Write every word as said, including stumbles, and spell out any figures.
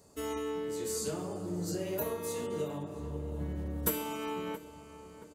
Is your songs they all too long?